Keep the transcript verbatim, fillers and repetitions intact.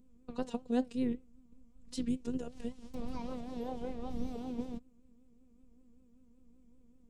그가 다 고향 길 집이 있던 앞에